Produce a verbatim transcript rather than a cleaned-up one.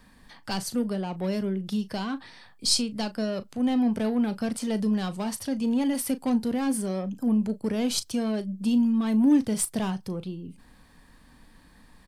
ca slugă la boierul Ghica și dacă punem împreună cărțile dumneavoastră, din ele se conturează un București din mai multe straturi.